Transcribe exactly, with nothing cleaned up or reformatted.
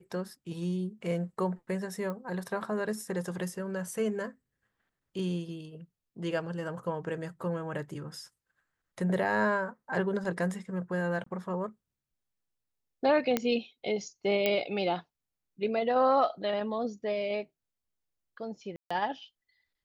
y en compensación a los trabajadores se les ofrece una cena y, digamos, le damos como premios conmemorativos. ¿Tendrá algunos alcances que me pueda dar, por favor? Claro que sí. Este, mira, primero debemos de considerar